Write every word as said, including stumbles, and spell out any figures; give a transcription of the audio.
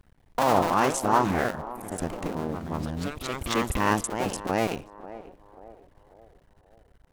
Oh, I saw her, said the old woman. She passed this way.